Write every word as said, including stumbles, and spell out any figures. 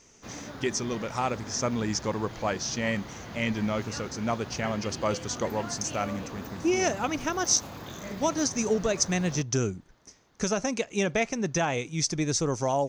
gets a little bit harder because suddenly he's got to replace Shan and Anoka, so it's another challenge, I suppose, for Scott Robertson starting in twenty twenty-four. Yeah, I mean, how much, what does the All Blacks manager do? Because I think, you know, back in the day, it used to be the sort of role